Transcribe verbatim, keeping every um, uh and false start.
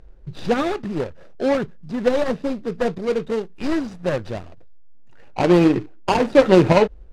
job here? Or do they all think that their political is their job? I mean, I certainly hope